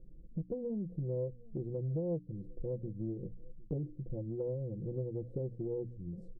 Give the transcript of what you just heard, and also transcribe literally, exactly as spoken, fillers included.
What they wanted to know was an American's point of view, based upon law and intimate associations.